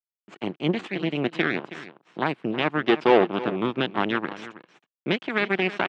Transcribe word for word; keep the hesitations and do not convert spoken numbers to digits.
and industry-leading materials, life never gets old with a movement on your wrist. Make your everyday